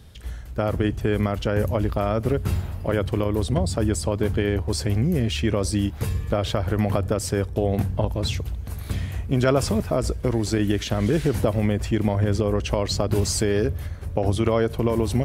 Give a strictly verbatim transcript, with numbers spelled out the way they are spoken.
در بیت مرجع عالی قدر آیت الله العظمی سید صادق حسینی شیرازی در شهر مقدس قم آغاز شد. این جلسات از روز یکشنبه هفدهم تیر ماه هزار و چهارصد و سه با حضور آیت الله العظمی